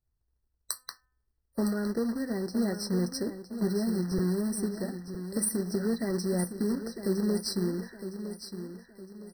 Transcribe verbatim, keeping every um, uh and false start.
Omwambi gw'erangi ya kinekye guri ahaiguru y'enziga esigirwe erangi ya pinki eine ekiina.